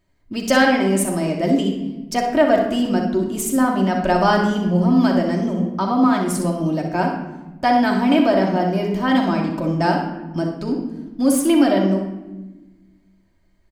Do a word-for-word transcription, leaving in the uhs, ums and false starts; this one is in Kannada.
ವಿಚಾರಣೆಯ ಸಮಯದಲ್ಲಿ, ಚಕ್ರವರ್ತಿ ಮತ್ತು ಇಸ್ಲಾಮಿನ ಪ್ರವಾದಿ ಮುಹಮ್ಮದನನ್ನು ಅವಮಾನಿಸುವ ಮೂಲಕ ತನ್ನ ಹಣೆಬರಹ ನಿರ್ಧಾರ ಮಾಡಿಕೊಂಡ ಮತ್ತು ಮುಸ್ಲಿಮರನ್ನು